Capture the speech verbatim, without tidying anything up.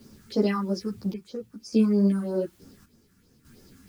Ce le-am văzut de cel puțin